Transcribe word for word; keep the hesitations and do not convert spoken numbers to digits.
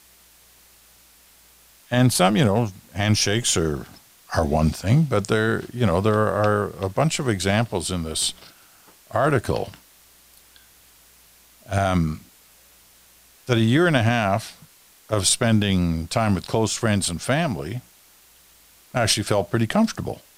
And some, you know, handshakes are are one thing, but there, you know, there are a bunch of examples in this article um, that a year and a half of spending time with close friends and family actually felt pretty comfortable.